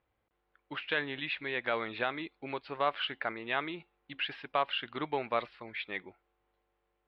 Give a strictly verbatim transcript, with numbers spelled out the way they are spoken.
"Uszczelniliśmy je gałęziami, umocowawszy kamieniami i przysypawszy grubą warstwą śniegu."